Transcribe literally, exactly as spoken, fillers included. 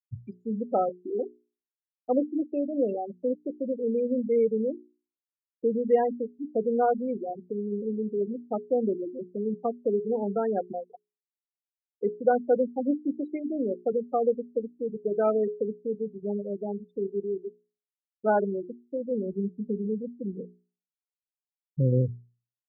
işsizlik artıyor. Ama şunu söylemiyor yani, sonuçta senin emeğinin değerini belirleyen kesin kadınlar değil yani. Senin emeğinin değerini patron belirliyor. Senin hak talebini ondan yapman lazım. Eskiden kadın hiç bir şey demiyor. Kadın sağladık çalışıyordu, bedavaya çalışıyordu, düzenli evden bir şey veriyorduk, vermiyorduk, bir şey demiyor. Bunun için kadını getirmiyor. Evet.